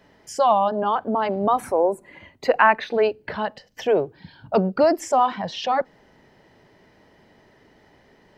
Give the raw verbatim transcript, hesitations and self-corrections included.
saw, not my muscles, to actually cut through. A good saw has sharp